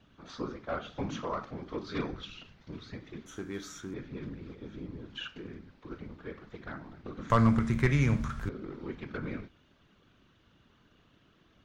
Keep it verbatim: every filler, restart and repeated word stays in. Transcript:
pessoas eficazes, fomos falar com todos eles, no sentido de saber se havia, havia miúdos que poderiam querer praticar. Não é? De outra forma não praticariam, porque o equipamento